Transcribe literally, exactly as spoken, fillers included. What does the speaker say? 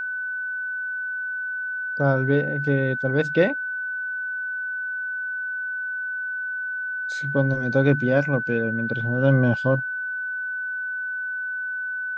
Tal vez, que tal vez qué, sí, cuando me toque pillarlo, pero mientras no den mejor.